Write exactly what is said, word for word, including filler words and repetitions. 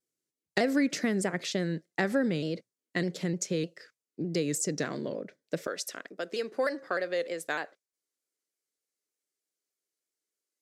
every transaction ever made and can take days to download the first time. But the important part of it is that